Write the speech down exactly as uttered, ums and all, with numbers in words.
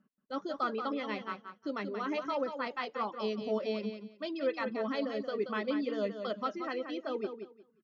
แล้วคือตอนนี้ต้องยังไงคะคือหมายถึงว่าให้เข้าเว็บไซต์ไปกรอกเองโทรเองไม่มีบริการโทรให้เลย Service Mind ไม่มีเลยเปิด Hospitality Service